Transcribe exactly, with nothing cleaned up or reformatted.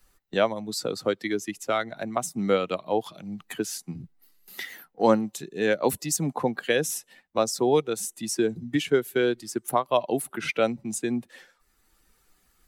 ja, man muss aus heutiger Sicht sagen, ein Massenmörder, auch an Christen. Und äh, auf diesem Kongress war es so, dass diese Bischöfe, diese Pfarrer aufgestanden sind